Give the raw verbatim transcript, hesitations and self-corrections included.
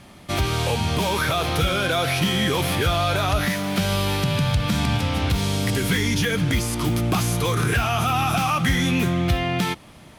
O bohaterach i ofiarach, gdy wyjdzie biskup, pastor, rabin,